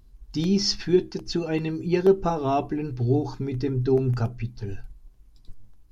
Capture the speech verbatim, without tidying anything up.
Dies führte zu einem irreparablen Bruch mit dem Domkapitel.